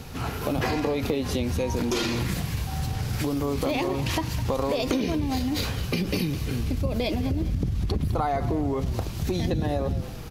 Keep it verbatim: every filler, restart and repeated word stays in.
Còn là bốn rồi cây chèn xe dần dần bốn rồi ba rồi ba rồi để chứ con này nó cái cổ để nó thế nó trai aku pi channel